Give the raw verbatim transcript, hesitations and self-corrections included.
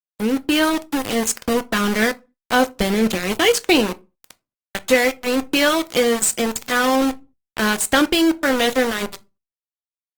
Greenfield, who is co-founder of Ben and Jerry's Ice Cream. Jerry Greenfield is in town uh, stumping for Measure ninety.